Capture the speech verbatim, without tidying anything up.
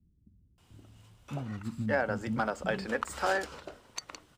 Ja, da sieht man das alte Netzteil.